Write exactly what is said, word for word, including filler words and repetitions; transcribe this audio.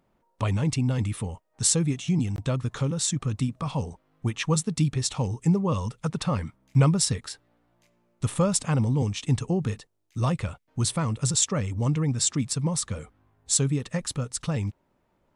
By nineteen ninety-four, the Soviet Union dug the Kola Super Deep Borehole, which was the deepest hole in the world at the time. Number six. The first animal launched into orbit, Laika, was found as a stray wandering the streets of Moscow. Soviet experts claimed